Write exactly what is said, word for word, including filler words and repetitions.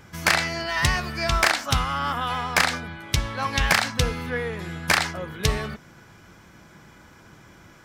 Life goes on long after the thrill of living.